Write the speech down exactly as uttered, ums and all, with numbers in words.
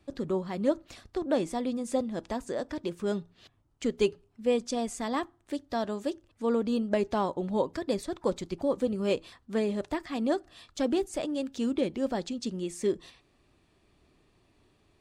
thủ đô hai nước, thúc đẩy giao lưu nhân dân, hợp tác giữa các địa phương. Chủ tịch Vyacheslav Viktorovich Volodin bày tỏ ủng hộ các đề xuất của Chủ tịch Quốc hội Vương Đình Huệ về hợp tác hai nước, cho biết sẽ nghiên cứu để đưa vào chương trình nghị sự